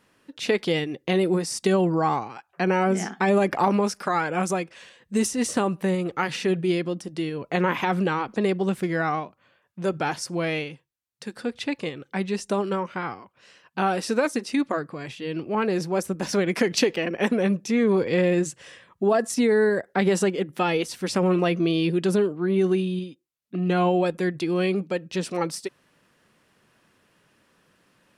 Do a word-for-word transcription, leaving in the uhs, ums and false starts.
chicken and it was still raw. And I was, yeah. I like almost cried. I was like, this is something I should be able to do. And I have not been able to figure out the best way to cook chicken. I just don't know how. Uh, so that's a two-part question. One is, what's the best way to cook chicken? And then two is, what's your, I guess, like advice for someone like me who doesn't really know what they're doing, but just wants to